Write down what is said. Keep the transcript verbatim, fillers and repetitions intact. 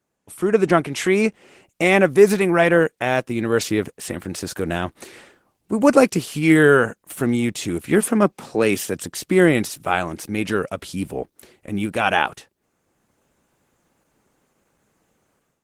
Fruit of the Drunken Tree, and a visiting writer at the University of San Francisco now. We would like to hear from you too. If you're from a place that's experienced violence, major upheaval, and you got out,